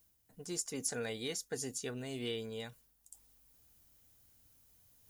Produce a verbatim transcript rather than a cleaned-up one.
Действительно есть позитивные веяния.